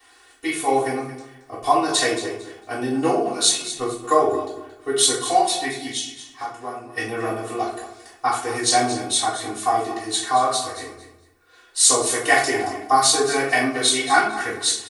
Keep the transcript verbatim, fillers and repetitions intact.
Before him, upon the table, an enormous heap of gold, which the Comte de Guiche had won in a run of luck, after his eminence had confided his cards to him. So forgetting ambassador, embassy, and prince,